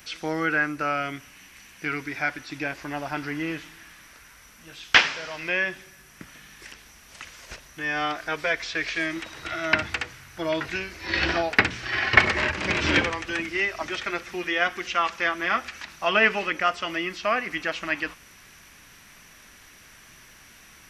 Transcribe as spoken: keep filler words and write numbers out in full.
forward, and um, it'll be happy to go for another hundred years. Just put that on there. Now our back section, uh, what I'll do is I'll show you what I'm doing here. I'm just going to pull the output shaft out now. I'll leave all the guts on the inside if you just want to get